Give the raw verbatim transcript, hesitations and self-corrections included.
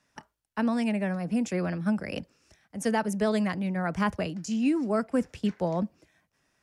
I'm only going to go to my pantry when I'm hungry. And so that was building that new neural pathway. Do you work with people